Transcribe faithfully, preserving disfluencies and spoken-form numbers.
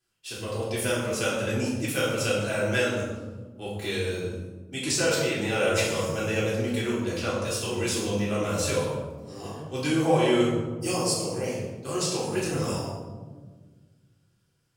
känns som att åttiofem procent eller nittiofem procent är män. Och eh, mycket särskrivningar är såklart, men det är väldigt mycket roliga, klantiga stories som de delar med sig av. Ja. Och du har ju... Jag har en story. Du har en story till den här.